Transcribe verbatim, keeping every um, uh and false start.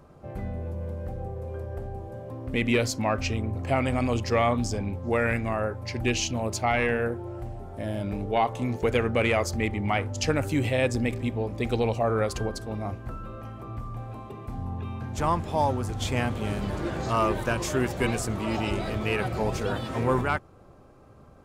Maybe us marching, pounding on those drums and wearing our traditional attire and walking with everybody else maybe might turn a few heads and make people think a little harder as to what's going on. John Paul was a champion of that truth, goodness, and beauty in Native culture, and we're